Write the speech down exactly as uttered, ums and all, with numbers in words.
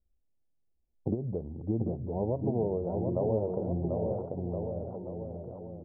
جدا جدا. هو برضه يعني اللي هو كان اللي هو كان اللي هو